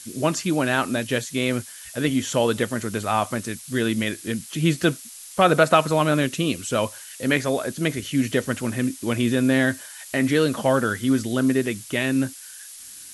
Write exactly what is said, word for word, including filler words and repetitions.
once he went out in that Jets game, I think you saw the difference with this offense. It really made it. it he's the probably the best offensive lineman on their team. So it makes a it makes a huge difference when him when he's in there. And Jalen Carter, he was limited again.